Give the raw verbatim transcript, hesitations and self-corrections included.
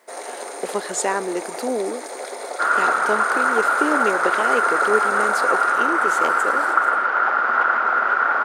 of een gezamenlijk doel, ja, dan kun je veel meer bereiken door die mensen ook in te zetten